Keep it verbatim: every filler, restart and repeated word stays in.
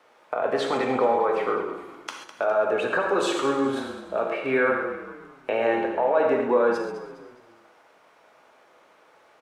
Uh, this one didn't go all the way through. Uh, there's a couple of screws up here, and all I did was